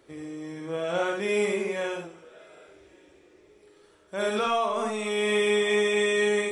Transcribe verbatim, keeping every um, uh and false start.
ولی الهی